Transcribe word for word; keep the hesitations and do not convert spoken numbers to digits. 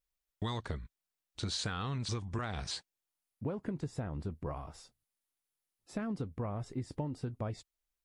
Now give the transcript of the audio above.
Welcome to Sounds of Brass. Welcome to Sounds of Brass. Sounds of Brass is sponsored by